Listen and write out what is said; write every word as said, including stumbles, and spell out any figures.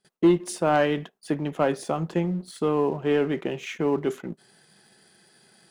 Each side signifies something, so here we can show different